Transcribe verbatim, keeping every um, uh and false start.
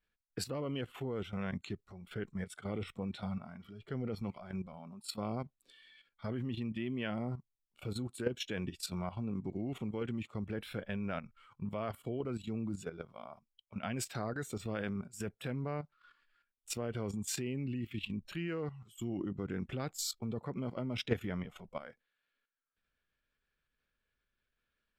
Es war bei mir vorher schon ein Kipppunkt, fällt mir jetzt gerade spontan ein. Vielleicht können wir das noch einbauen. Und zwar habe ich mich in dem Jahr versucht, selbstständig zu machen im Beruf und wollte mich komplett verändern und war froh, dass ich Junggeselle war. Und eines Tages, das war im September zweitausendzehn, lief ich in Trier so über den Platz und da kommt mir auf einmal Steffi an mir vorbei.